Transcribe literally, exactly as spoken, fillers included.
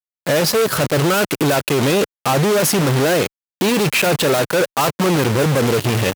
ऐसे खतरनाक इलाके में आदिवासी महिलाएं ई रिक्शा चलाकर आत्मनिर्भर बन रही हैं।